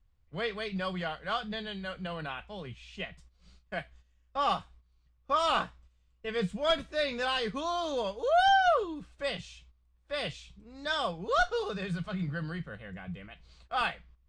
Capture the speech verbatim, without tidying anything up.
Wait, wait, no, we are. No, no, no, no, no, we're not. Holy shit. Oh, oh. If it's one thing that I, ooh, woo, fish, fish, no, woo, there's a fucking Grim Reaper here, goddammit. All right.